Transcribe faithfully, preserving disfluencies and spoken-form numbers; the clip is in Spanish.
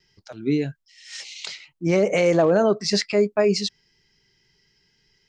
tal vía. Y eh, la buena noticia es que hay países